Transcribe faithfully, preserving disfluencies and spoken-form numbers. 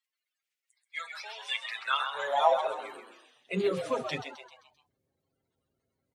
Your clothing did not wear out on you, and your foot did